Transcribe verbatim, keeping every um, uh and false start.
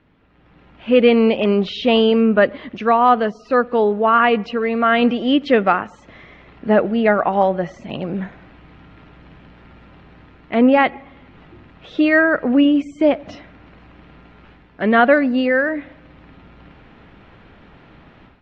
hidden in shame, but draw the circle wide to remind each of us that we are all the same. And yet, here we sit, another year,